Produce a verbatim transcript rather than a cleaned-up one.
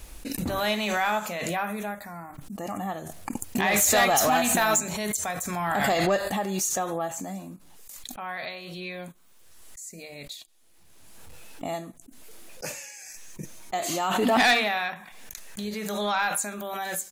Delaney Rauch at yahoo dot com. They don't know how to. I expect twenty thousand hits by tomorrow. Okay, what? How do you spell the last name? R A U C H. And at yahoo dot com? Oh, yeah. You do the little at symbol, and then it's